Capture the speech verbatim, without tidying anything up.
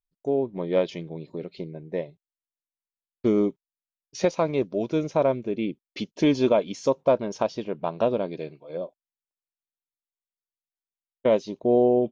있고 뭐 여자 주인공이 있고 이렇게 있는데 그 세상의 모든 사람들이 비틀즈가 있었다는 사실을 망각을 하게 되는 거예요. 그래가지고